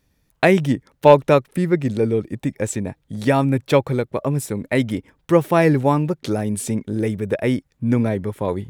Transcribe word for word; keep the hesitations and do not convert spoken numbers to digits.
ꯑꯩꯒꯤ ꯄꯥꯎꯇꯥꯛ ꯄꯤꯕꯒꯤ ꯂꯂꯣꯟ-ꯏꯇꯤꯛ ꯑꯁꯤꯅ ꯌꯥꯝꯅ ꯆꯥꯎꯈꯠꯂꯛꯄ ꯑꯃꯁꯨꯡ ꯑꯩꯒꯤ ꯄ꯭ꯔꯣꯐꯥꯏꯜ ꯋꯥꯡꯕ ꯀ꯭ꯂꯥꯏꯟꯠꯁꯤꯡ ꯂꯩꯕꯗ ꯑꯩ ꯅꯨꯡꯉꯥꯏꯕ ꯐꯥꯎꯏ꯫